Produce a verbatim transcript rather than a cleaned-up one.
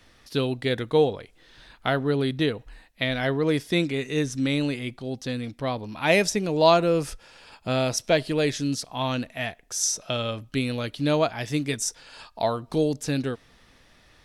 still get a goalie. I really do. And I really think it is mainly a goaltending problem. I have seen a lot of uh, speculations on X of being like, you know what, I think it's our goaltender.